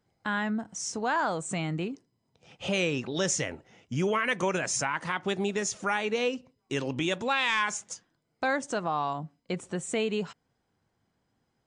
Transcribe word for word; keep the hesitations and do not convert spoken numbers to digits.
I'm swell, Sandy. Hey, listen, you want to go to the sock hop with me this Friday? It'll be a blast. First of all, it's the Sadie